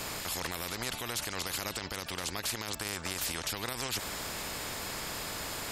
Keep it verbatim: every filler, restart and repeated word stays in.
La jornada de miércoles que nos dejará temperaturas máximas de dieciocho grados.